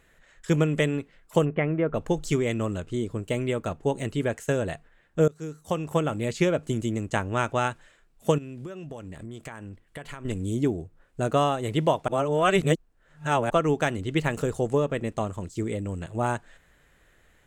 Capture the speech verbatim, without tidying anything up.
คือมันเป็นคนแก๊งเดียวกับพวก คิว เอ นนท์เหรอพี่คนแก๊งเดียวกับพวก Anti Vaxxer แหละเออคือคนคนเหล่านี้เชื่อแบบจริงๆจังๆมากว่าคนเบื้องบนเนี่ยมีการกระทำอย่างนี้อยู่แล้วก็อย่างที่บอกไปว่าโอ้ยอ้าวก็รู้กันอย่างที่พี่ธันเคย cover ไปในตอนของ คิว เอ นนท์น่ะว่า